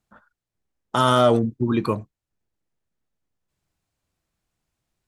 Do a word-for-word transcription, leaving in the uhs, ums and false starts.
a un público.